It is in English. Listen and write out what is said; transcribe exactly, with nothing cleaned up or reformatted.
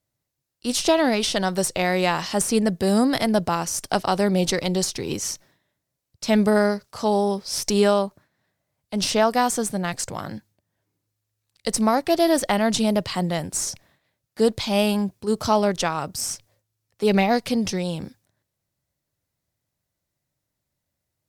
Each generation of this area has seen the boom and the bust of other major industries. Timber, coal, steel, and shale gas is the next one. It's marketed as energy independence, good-paying, blue-collar jobs, the American dream.